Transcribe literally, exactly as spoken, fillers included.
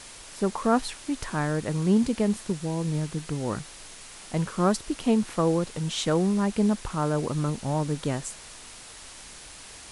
So Crofts retired and leaned against the wall near the door, and Crosby came forward and shone like an Apollo among all the guests.